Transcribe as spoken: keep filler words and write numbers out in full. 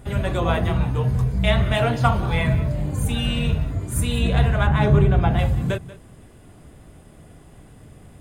Yung nagawa niyang look. And meron siyang win. Si, si, ano naman, Ivory naman, ay,